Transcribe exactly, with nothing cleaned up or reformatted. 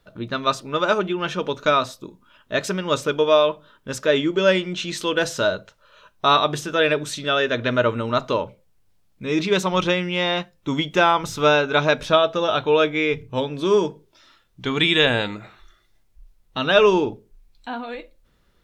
Vítám vás u nového dílu našeho podcastu. A jak jsem minule sliboval, dneska je jubilejní číslo deset. A abyste tady neusínali, tak jdeme rovnou na to. Nejdříve samozřejmě tu vítám své drahé přátele a kolegy Honzu. Dobrý den. A Nelu. Ahoj.